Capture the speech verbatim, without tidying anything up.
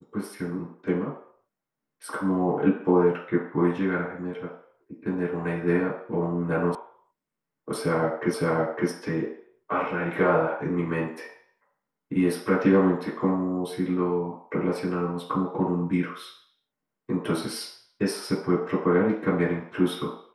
cuestión, tema, es como el poder que puede llegar a generar y tener una idea o una noción, o sea, que sea, que esté arraigada en mi mente. Y es prácticamente como si lo relacionáramos como con un virus. Entonces, eso se puede propagar y cambiar incluso